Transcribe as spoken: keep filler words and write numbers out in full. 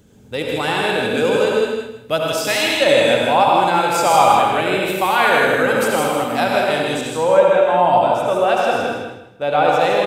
They planted and builded, but the same day that Lot went out of Sodom, it rained fire and brimstone from heaven and destroyed them all. That's the lesson that Isaiah